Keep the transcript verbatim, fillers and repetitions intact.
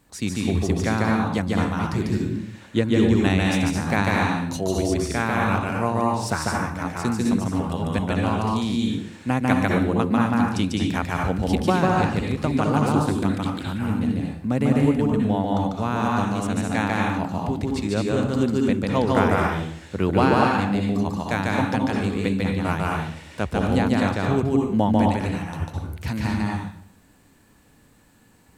ซีนโควิด สิบเก้า ยังมาไม่ถึงยังอยู่ในสถานการณ์โควิด สิบเก้ารอบสามครับซึ่งสำหรับผมเป็นเป็นรอบที่น่ากังวลมากๆจริงๆครับผมคิดว่าเหตุที่ต้องมาเล่าสู่กันฟังอีกครั้งนึงเนี่ยไม่ได้พูดในมุมมองว่าตอนนี้สถานการณ์ของผู้ติดเชื้อเพิ่มขึ้นเป็นเท่าไหร่หรือว่าในมุมของการป้องกันกันเองเป็นอย่างไรแต่ผมอยากจะพูดมองไปในอนาคตข้างหน้า